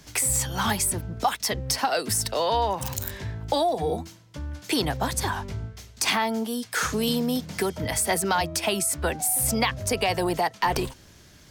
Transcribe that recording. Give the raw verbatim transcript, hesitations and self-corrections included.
slice of buttered toast. Oh. Or peanut butter. Tangy, creamy goodness as my taste buds snap together with that added